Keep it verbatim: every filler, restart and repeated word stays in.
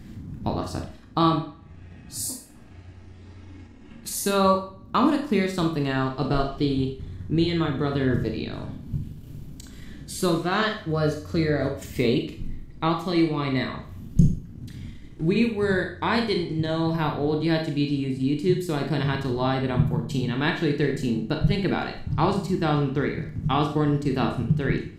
All left side. Um, so I want to clear something out about the me and my brother video. So that was clear out fake. I'll tell you why now. We were, I didn't know how old you had to be to use YouTube, so I kind of had to lie that I'm fourteen. I'm actually thirteen, but think about it. I was a two thousand three. I was born in two thousand three.